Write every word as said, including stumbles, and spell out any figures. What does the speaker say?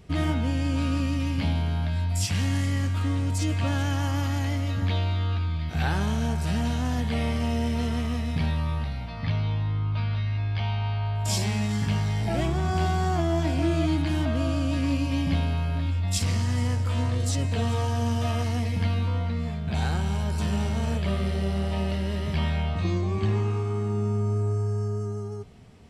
ছায়া খুঁজে পায় আধারে, ছায়া খুঁজে পায় আধারে।